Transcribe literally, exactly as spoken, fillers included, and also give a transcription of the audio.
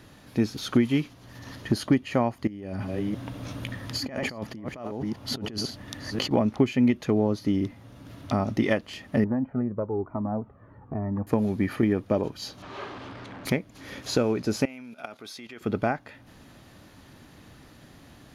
this squeegee to squeeze off the uh, sketch of the bubble. So just keep on pushing it towards the uh, the edge, and eventually the bubble will come out and your phone will be free of bubbles. Okay, so it's the same uh, procedure for the back.